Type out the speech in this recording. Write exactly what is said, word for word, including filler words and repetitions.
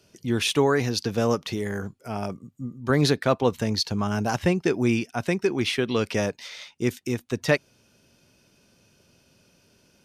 your story has developed here uh, brings a couple of things to mind. I think that we, I think that we should look at if if the tech